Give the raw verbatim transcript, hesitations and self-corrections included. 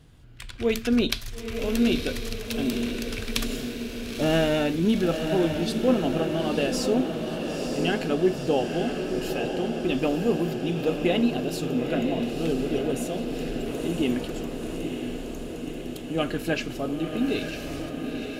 Wait the meat. All meat. Eh, gli inhibi da poco di respawn, ma però non adesso. E neanche la wave dopo. Perfetto. Quindi abbiamo due wave di inhibitor pieni. Adesso come è morto. Dove devo dire questo? E il game è chiuso. Io ho anche il flash per fare un deep engage.